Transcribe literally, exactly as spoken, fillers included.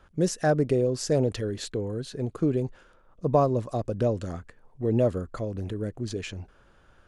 Miss Abigail's sanitary stores, including a bottle of Opadeldoc, were never called into requisition.